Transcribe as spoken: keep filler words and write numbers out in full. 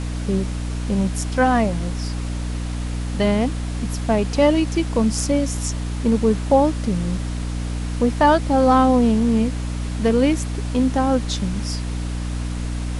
it in its trials. Then its vitality consists in withholding it, without allowing it the least indulgence.